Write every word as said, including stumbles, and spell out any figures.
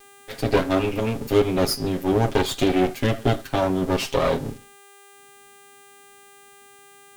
Aspekte der Handlung würden das Niveau der Stereotype kaum übersteigen.